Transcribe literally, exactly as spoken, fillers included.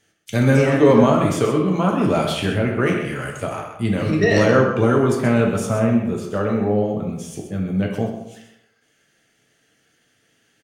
And then And Ugo Amadi. So Ugo Amadi last year had a great year, I thought. You know, he did. Blair Blair was kind of assigned the starting role in the, in the nickel.